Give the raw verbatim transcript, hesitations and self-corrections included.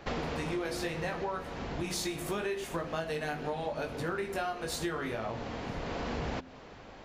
The U S A Network, we see footage from Monday Night Raw of Dirty Dom Mysterio.